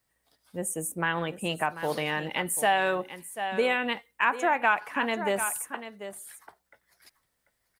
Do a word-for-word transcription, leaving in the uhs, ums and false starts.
This is my only this pink I pulled in. Pink and so, and so then after then I got kind of this, kind of this